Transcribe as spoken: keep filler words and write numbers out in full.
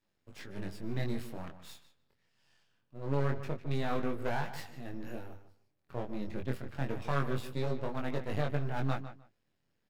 culture in its many forms. The Lord took me out of that and uh, called me into a different kind of harvest field, but when I get to heaven, I'm not